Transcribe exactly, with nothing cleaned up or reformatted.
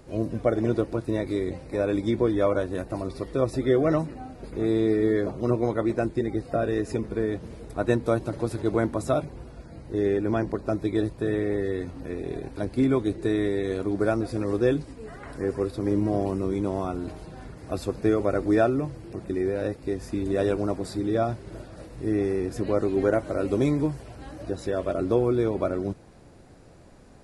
un, un par de minutos después tenía que, que dar el equipo y ahora ya estamos en el sorteo, así que bueno, eh, uno como capitán tiene que estar eh, siempre atento a estas cosas que pueden pasar. Eh, lo más importante es que él esté eh, tranquilo, que esté recuperándose en el hotel, eh, por eso mismo no vino al, al sorteo para cuidarlo, porque la idea es que si hay alguna posibilidad eh, se pueda recuperar para el domingo, ya sea para el doble o para algún